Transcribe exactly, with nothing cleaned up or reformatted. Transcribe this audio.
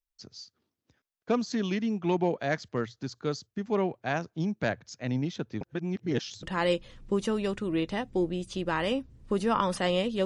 Come see leading global experts discuss pivotal impacts and initiatives. ထားတဲ့ဗိုလ်ချုပ်ရုပ်ထုတွေထက်ပိုပြီးကြီးပါတယ်ဗိုလ်ချုပ်အောင်ဆန်းရဲ့